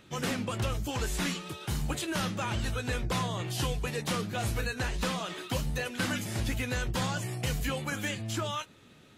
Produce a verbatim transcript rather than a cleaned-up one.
On him, but don't fall asleep. What you know about living in barns? Sean be the joker, spinning that yarn. Got them lyrics, kicking them bars. If you're with it, chant.